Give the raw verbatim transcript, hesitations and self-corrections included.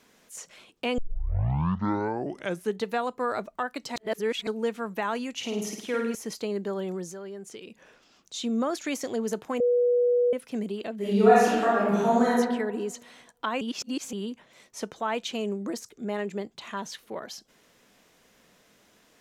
and as the developer of architecture to deliver value chain security, sustainability, and resiliency. She most recently was appointed to the committee of the U S Department of Homeland Security's I E D C Supply Chain Risk Management Task Force.